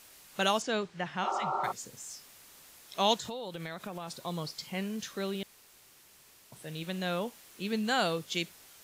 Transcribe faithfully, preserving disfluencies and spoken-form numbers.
but also the housing crisis. All told, America lost almost ten trillion dollars. And even though, even though J